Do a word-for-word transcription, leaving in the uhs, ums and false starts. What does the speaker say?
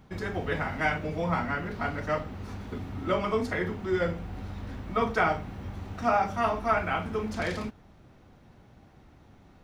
ใช้ผมไปหางานผมคงหางานไม่ทันนะครับแล้วมันต้องใช้ทุกเดือนนอกจากค่าข้าวค่าน้ำที่ต้องใช้ต้อง